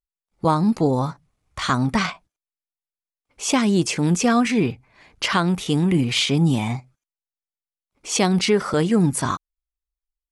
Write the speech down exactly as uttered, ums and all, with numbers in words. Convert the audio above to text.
王勃，唐代。夏邑琼郊日，昌庭旅十年。相知何用早？